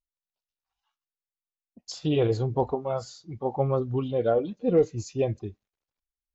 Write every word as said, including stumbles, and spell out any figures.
Sí, eres un poco más, un poco más vulnerable, pero eficiente.